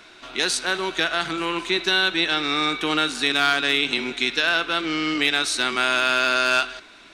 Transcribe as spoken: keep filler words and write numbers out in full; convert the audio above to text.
يسألك أهل الكتاب أن تنزل عليهم كتابا من السماء